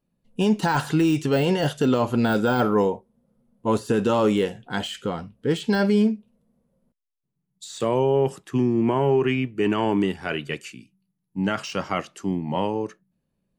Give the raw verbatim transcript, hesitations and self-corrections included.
این تخلیط و این اختلاف نظر رو با صدای اشکان بشنویم. ساخت توماری به نام هر یکی، نقش هر تومار